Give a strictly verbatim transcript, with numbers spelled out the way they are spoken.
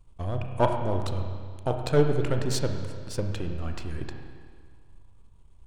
Bard of Malta, October the twenty-seventh, seventeen ninety-eight.